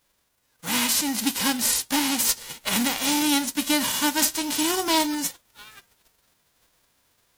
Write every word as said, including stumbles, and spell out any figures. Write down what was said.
Rations become sparse, and the aliens begin harvesting humans.